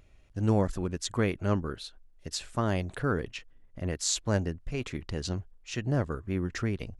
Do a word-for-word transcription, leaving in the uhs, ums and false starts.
The North, with its great numbers, its fine courage, and its splendid patriotism, should never be retreating.